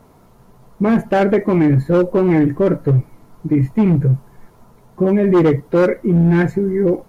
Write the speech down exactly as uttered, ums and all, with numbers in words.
Más tarde comenzó con el corto "Distinto" con el director Ignacio